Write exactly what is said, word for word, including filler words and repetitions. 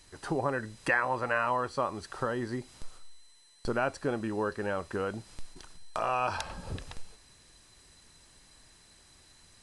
two hundred gallons an hour or something's crazy. So that's going to be working out good. Uh,